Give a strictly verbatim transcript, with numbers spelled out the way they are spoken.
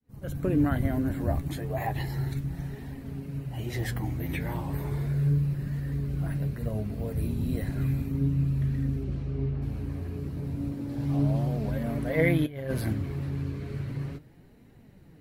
Let's put him right here on this rock and see what happens. He's just gonna venture off like a good old boy that he is. Oh well, there he is.